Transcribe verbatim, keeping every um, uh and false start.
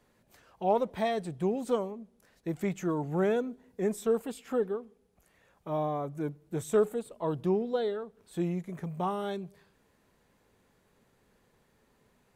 All the pads are dual zone. They feature a rim in-surface trigger. Uh, the, the surface are dual layer, so you can combine